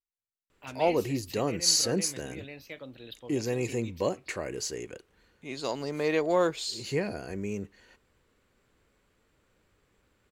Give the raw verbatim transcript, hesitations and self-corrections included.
All that he's done since then is anything but try to save it. He's only made it worse. Yeah, I mean...